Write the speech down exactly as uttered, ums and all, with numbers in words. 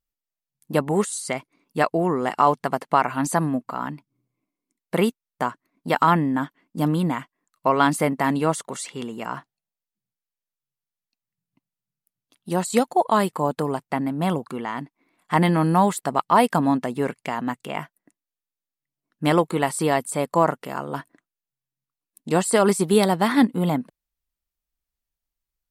Ja Busse ja Ulle auttavat parhansa mukaan. Britta ja Anna ja minä ollaan sentään joskus hiljaa. Jos joku aikoo tulla tänne Melukylään, hänen on noustava aika monta jyrkkää mäkeä. Melukylä sijaitsee korkealla. Jos se olisi vielä vähän ylempää,